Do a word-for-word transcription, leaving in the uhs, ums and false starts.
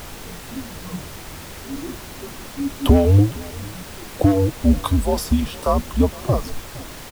Tom com o que você está preocupado.